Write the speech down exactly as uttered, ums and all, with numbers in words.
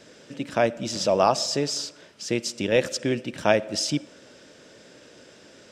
Die Gültigkeit dieses Erlasses setzt die Rechtsgültigkeit des siebten